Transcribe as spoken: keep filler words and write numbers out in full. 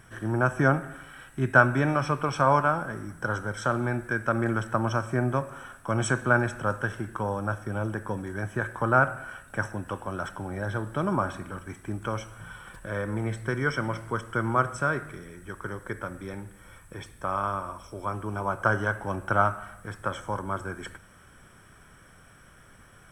discriminación, y también nosotros ahora, y transversalmente también lo estamos haciendo, con ese Plan Estratégico Nacional de Convivencia Escolar, que junto con las comunidades autónomas y los distintos eh, ministerios hemos puesto en marcha y que yo creo que también está jugando una batalla contra estas formas de discriminación.